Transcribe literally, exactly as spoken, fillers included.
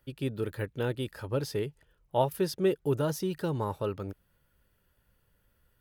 की दुर्घटना की खबर से ऑफ़िस में उदासी का माहौल बन